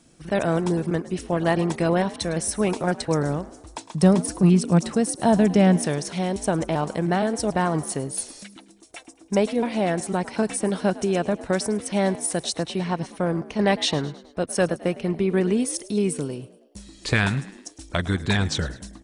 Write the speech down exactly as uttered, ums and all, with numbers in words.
their own movement before letting go after a swing or twirl. Don't squeeze or twist other dancers' hands on elements or balances. Make your hands like hooks and hook the other person's hands such that you have a firm connection, but so that they can be released easily. ten. A good dancer